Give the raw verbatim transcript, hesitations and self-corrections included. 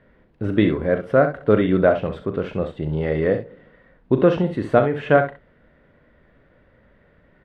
Zbijú herca, ktorý Judášom v skutočnosti nie je, útočníci sami však